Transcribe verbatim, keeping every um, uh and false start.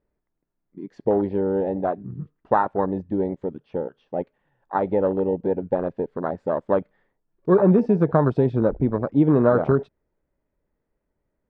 exposure and that mm-hmm. platform is doing for the church. Like, I get a little bit of benefit for myself. Like, well, and this is a conversation that people, even in our yeah. church,